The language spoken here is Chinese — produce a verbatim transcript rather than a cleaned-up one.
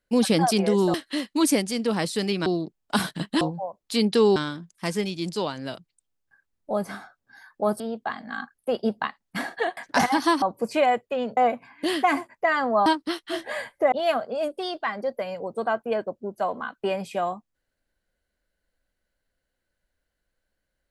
目前进度目前进度还顺利吗？进度吗？还是你已经做完了？我我第一版啊，第一版我不确定，对，但但我对，因为因为第一版就等于我做到第二个步骤嘛，编修。